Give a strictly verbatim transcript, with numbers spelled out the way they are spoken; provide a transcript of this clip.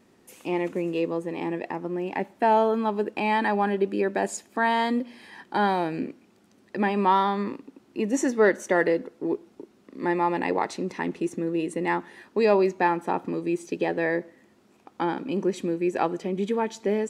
Anne of Green Gables and Anne of Avonlea. I fell in love with Anne. I wanted to be her best friend. Um, my mom, this is where it started, my mom and I watching timepiece movies, and now we always bounce off movies together, um, English movies all the time. Did you watch this?